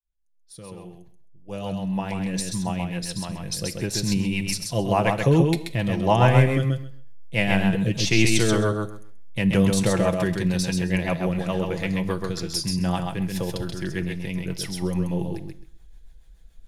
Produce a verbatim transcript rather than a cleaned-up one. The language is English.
So, well, minus, minus, minus. Like, this needs a lot of Coke and a lime and a chaser. And don't start off drinking this, and you're going to have one hell of a hangover because it's not been filtered through anything that's remotely